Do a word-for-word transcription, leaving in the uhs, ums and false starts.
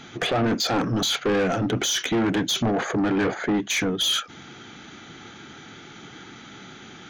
the planet's atmosphere and obscured its more familiar features.